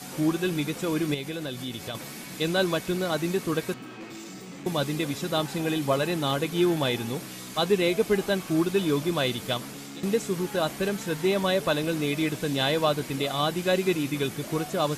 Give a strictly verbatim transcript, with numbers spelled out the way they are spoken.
കൂടുതൽ മികച്ച ഒരു മേഖല നൽകിയിരിക്കാം. എന്നാൽ മറ്റൊന്ന് അതിന്റെ തുടക്കവും അതിന്റെ വിശദാംശങ്ങളിൽ വളരെ നാടകീയവുമായിരുന്നു. അത് രേഖപ്പെടുത്താൻ കൂടുതൽ യോഗ്യമായിരിക്കാം. എന്റെ സുഹൃത്ത് അത്തരം ശ്രദ്ധേയമായ ഫലങ്ങൾ നേടിയെടുത്ത ന്യായവാദത്തിന്റെ ആധികാരിക രീതികൾക്ക് കുറച്ച് അവസരം